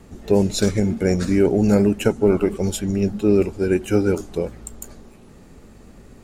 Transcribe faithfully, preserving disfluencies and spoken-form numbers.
Entonces emprendió una lucha por el reconocimiento de los derechos de autor.